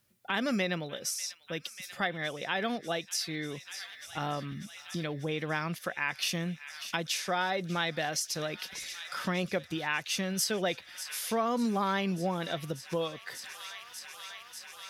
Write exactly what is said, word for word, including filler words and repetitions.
I'm a minimalist, like primarily. I don't like to, um, you know, wait around for action. I tried my best to like crank up the action. So like from line one of the book,